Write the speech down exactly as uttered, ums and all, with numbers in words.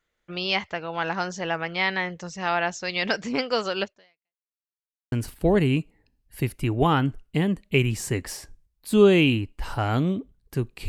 Dormí hasta como a las once de la mañana, entonces ahora sueño no tengo, solo estoy acá. forty, fifty-one, and eighty-six. 最疼 to